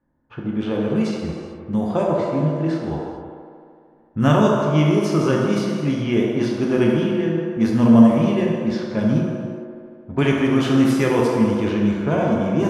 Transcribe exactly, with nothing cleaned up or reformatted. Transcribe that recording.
Лошади бежали рысью, но ухабах сильно трясло. Народ явился за десять лье из Гадервиля, из Норманвиля, из Кани. Были приглашены все родственники жениха и невесты.